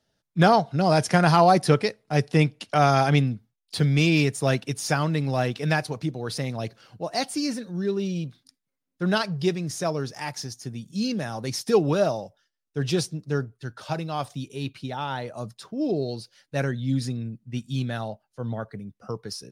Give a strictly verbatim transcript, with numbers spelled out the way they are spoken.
No, no, that's kind of how I took it. I think, uh, I mean, to me, it's like, it's sounding like, and that's what people were saying, like, well, Etsy isn't really, they're not giving sellers access to the email. They still will. They're just, they're, they're cutting off the A P I of tools that are using the email for marketing purposes.